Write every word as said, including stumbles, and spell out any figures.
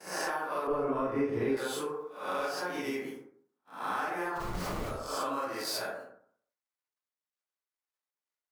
सात अरबमध्ये धेरै जसो सती देवी आर्यसँग सम्बन्धित छन्।